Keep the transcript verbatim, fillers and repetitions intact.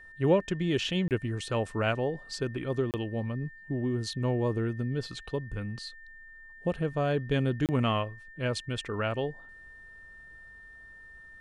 "You ought to be ashamed of yourself, Rattle," said the other little woman, who was no other than Missus Clubpins. "What have I been a-doing of?" asked Mister Rattle.